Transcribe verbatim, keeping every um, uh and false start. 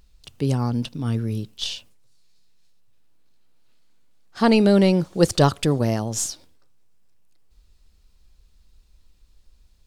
beyond my reach. Honeymooning with Doctor Wales.